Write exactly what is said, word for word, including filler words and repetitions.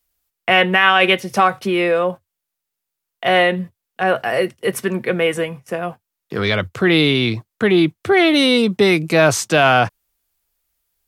And now I get to talk to you. And I, I, it's been amazing. So yeah, we got a pretty, pretty, pretty big guest uh,